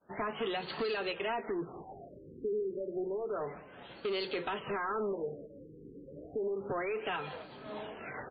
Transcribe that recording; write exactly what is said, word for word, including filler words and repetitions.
Casi en la escuela de gratis, tienen verdulero, en el que pasa hambre, tienen poeta.